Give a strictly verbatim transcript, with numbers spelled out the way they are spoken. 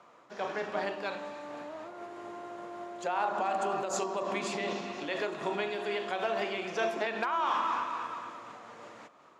कपड़े पहनकर चार पांचों दसों को पीछे लेकर घूमेंगे तो ये कदर है, ये इज्जत है ना।